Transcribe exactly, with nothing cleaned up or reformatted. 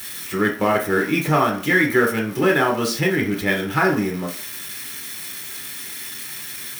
Rick Boddicker, Econ, Gary Gerfin, Glenn Albus, Henry Hutanen, Hylian